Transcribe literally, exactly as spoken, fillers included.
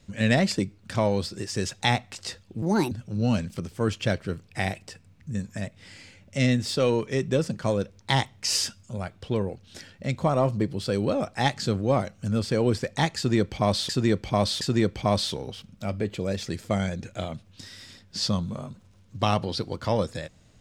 And it actually calls, it says Act One. One for the first chapter of Act. Then Act. And so it doesn't call it acts, like plural. And quite often people say, well, acts of what? And they'll say, oh, it's the acts of the apostles. Of the apostles. Of the apostles. I bet you'll actually find uh, some uh, Bibles that will call it that.